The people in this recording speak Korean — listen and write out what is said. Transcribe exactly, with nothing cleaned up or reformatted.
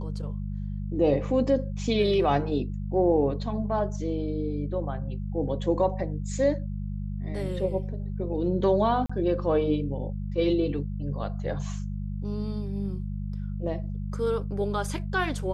거죠. 네, 후드티 네. 많이 입고 청바지도 많이 입고 뭐 조거 팬츠, 네, 조거 네. 팬츠 그리고 운동화 그게 거의 뭐 데일리 룩인 것 같아요. 음. 네. 그 뭔가 색깔 좋아